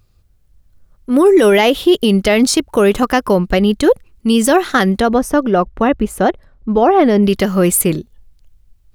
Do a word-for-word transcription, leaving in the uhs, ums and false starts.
মোৰ ল'ৰাই সি ইণ্টাৰ্ণশ্বিপ কৰি থকা কোম্পানীটোত নিজৰ শান্ত বছক লগ পোৱাৰ পিছত বৰ আনন্দিত হৈছিল।